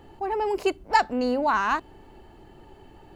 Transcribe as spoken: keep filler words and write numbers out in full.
โอ้ยทำไมมึงคิดแบบนี้วะ